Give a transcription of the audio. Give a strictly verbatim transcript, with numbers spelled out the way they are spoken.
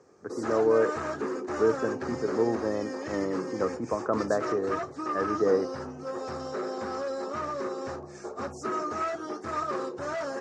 But you know what? We're just going to keep it moving and, you know, keep on coming back here every day.